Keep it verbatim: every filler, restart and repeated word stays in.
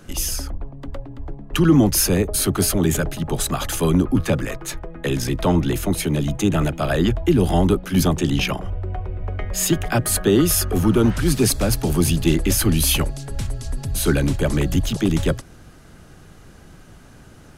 Tout le monde sait ce que sont les applis pour smartphone ou tablette. Elles étendent les fonctionnalités d'un appareil et le rendent plus intelligent. Seek App Space vous donne plus d'espace pour vos idées et solutions. Cela nous permet d'équiper les capacités